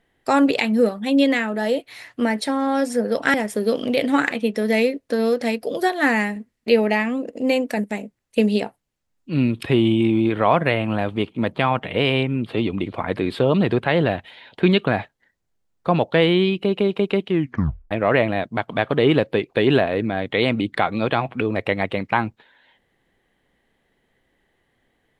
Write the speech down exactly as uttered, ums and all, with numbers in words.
con bị ảnh hưởng hay như nào đấy mà cho sử dụng ai là sử dụng điện thoại thì tớ thấy tớ thấy cũng rất là điều đáng nên cần phải tìm hiểu. Ừ, thì rõ ràng là việc mà cho trẻ em sử dụng điện thoại từ sớm thì tôi thấy là thứ nhất là có một cái cái cái cái cái, cái rõ ràng là bà bà có để ý là tỷ tỷ lệ mà trẻ em bị cận ở trong học đường là càng ngày càng tăng.